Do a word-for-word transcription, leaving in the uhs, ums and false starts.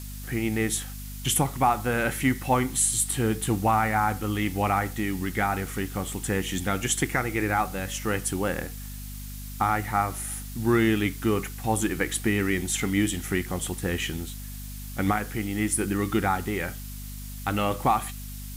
opinion is just talk about the a few points to, to why I believe what I do regarding free consultations. Now, just to kind of get it out there straight away, I have really good positive experience from using free consultations, and my opinion is that they're a good idea. I know quite a few